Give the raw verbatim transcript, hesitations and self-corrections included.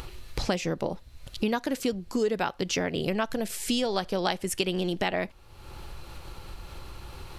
pleasurable. You're not going to feel good about the journey. You're not going to feel like your life is getting any better.